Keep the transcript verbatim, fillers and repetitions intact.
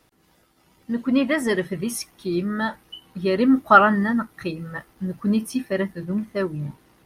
Nekni d azref d isekkim, gar yimeqqranen ad neqqim, nekni d tifrat d umtawim.